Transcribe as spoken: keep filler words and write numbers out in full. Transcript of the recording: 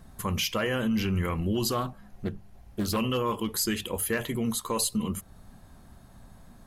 von Steyr-Ingenieur Moser mit besonderer Rücksicht auf Fertigungskosten und